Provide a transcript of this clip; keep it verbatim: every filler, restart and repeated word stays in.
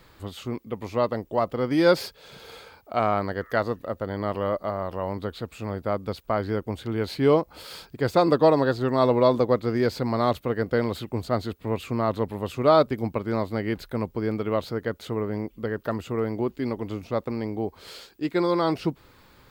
de presonat en quatre dies, en aquest cas atenent a, a raons d'excepcionalitat, despatx i de conciliació, i que estan d'acord amb aquesta jornada laboral de quatre dies setmanals perquè entenen les circumstàncies personals del professorat i compartint els neguits que no podien derivar-se d'aquest canvi sobrevingut i no consensuat amb ningú, i que no donaran suport